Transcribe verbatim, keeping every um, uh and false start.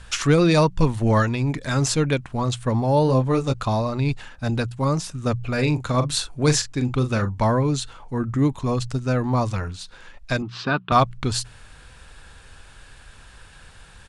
Shrill yelp of warning answered at once from all over the colony, and at once the playing cubs whisked into their burrows or drew close to their mothers, and set up to